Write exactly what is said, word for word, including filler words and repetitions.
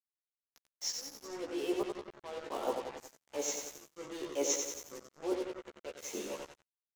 We will be able to call for a S T S code F C.